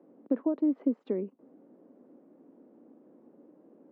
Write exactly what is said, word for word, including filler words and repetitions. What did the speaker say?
But what is history?